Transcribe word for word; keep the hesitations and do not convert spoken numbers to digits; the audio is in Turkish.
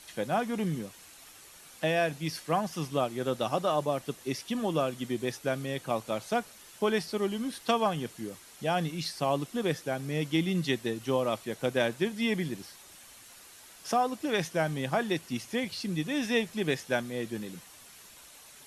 fena görünmüyor. Eğer biz Fransızlar ya da daha da abartıp Eskimolar gibi beslenmeye kalkarsak kolesterolümüz tavan yapıyor. Yani iş sağlıklı beslenmeye gelince de coğrafya kaderdir diyebiliriz. Sağlıklı beslenmeyi hallettiysek şimdi de zevkli beslenmeye dönelim.